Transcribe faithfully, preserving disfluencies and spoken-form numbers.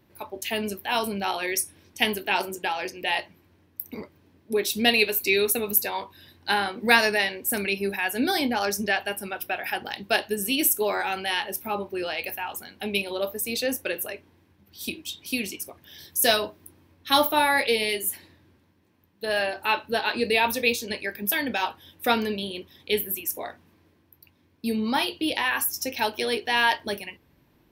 a couple tens of thousand dollars, tens of thousands of dollars in debt, which many of us do, some of us don't, um, rather than somebody who has a million dollars in debt. That's a much better headline. But the Z-score on that is probably like a thousand. I'm being a little facetious, but it's like huge, huge Z-score. So how far is the, uh, the, uh, the observation that you're concerned about from the mean is the Z-score. You might be asked to calculate that like in an